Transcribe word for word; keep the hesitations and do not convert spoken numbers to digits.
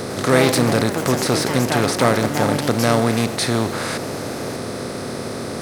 great in that it puts us into a starting point, but now we need to